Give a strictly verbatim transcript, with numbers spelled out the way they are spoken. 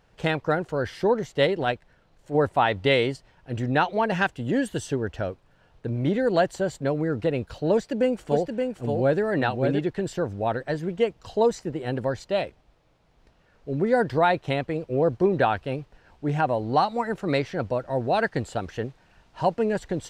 campground for a shorter stay, like four or five days, and do not want to have to use the sewer tote, the meter lets us know we are getting close to being full, to being full and whether or not whether we need to conserve water as we get close to the end of our stay. When we are dry camping or boondocking, we have a lot more information about our water consumption, helping us conserve